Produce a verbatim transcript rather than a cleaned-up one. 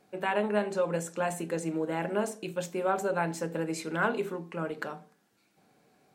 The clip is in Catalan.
Interpretaren grans obres clàssiques i modernes i festivals de dansa tradicional i folklòrica.